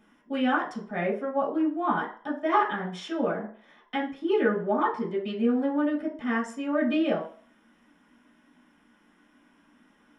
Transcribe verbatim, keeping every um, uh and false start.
We ought to pray for what we want, of that I'm sure, and Peter wanted to be the only one who could pass the ordeal.